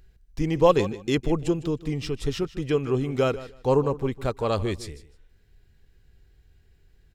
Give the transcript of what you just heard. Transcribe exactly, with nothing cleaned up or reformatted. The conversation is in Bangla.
তিনি বলেন, এ পর্যন্ত তিনশো ছেষট্টি জন রোহিঙ্গার করোনা পরীক্ষা করা হয়েছে।